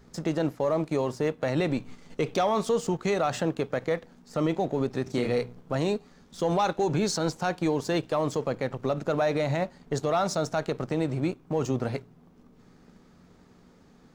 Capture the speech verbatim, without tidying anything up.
Citizen forum की ओर से पहले भी इक्यावन सौ सूखे राशन के पैकेट श्रमिकों को वितरित किए गए। वहीं सोमवार को भी संस्था की ओर से इक्यावन सौ पैकेट उपलब्ध करवाए गए हैं। इस दौरान संस्था के प्रतिनिधि भी मौजूद रहे।